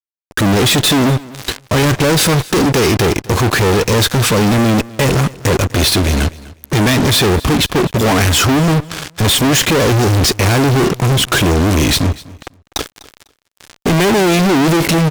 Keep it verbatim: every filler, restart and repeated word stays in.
gymnasietiden, og jeg er glad for den dag i dag at kunne kalde Asger for en af mine aller, allerbedste venner. En mand, jeg sætter pris på på grund af hans humor, hans nysgerrighed, hans ærlighed og hans kloge væsen. En mand er i en udvikling,